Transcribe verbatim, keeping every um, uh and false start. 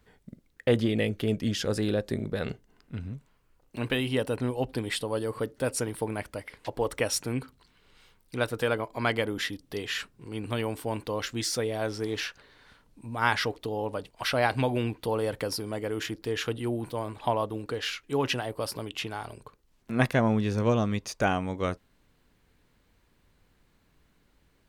egyénenként is az életünkben. Uh-huh. Én pedig hihetetlenül optimista vagyok, hogy tetszeni fog nektek a podcastünk, illetve tényleg a megerősítés, mint nagyon fontos visszajelzés másoktól, vagy a saját magunktól érkező megerősítés, hogy jó úton haladunk, és jól csináljuk azt, amit csinálunk. Nekem amúgy ez a valamit támogat.